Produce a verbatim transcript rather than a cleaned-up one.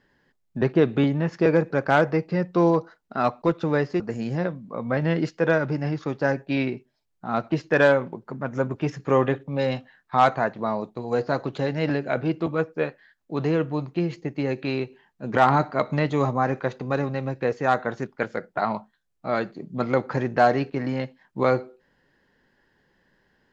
देखिए, बिजनेस के अगर प्रकार देखें तो आ, कुछ वैसे नहीं है। मैंने इस तरह अभी नहीं सोचा कि आ, किस तरह, मतलब किस प्रोडक्ट में हाथ आजमाऊं, तो वैसा कुछ है नहीं। लेकिन अभी तो बस उधेड़ बुन की स्थिति है कि ग्राहक अपने जो हमारे कस्टमर है उन्हें मैं कैसे आकर्षित कर सकता हूँ, आ, मतलब खरीदारी के लिए। वह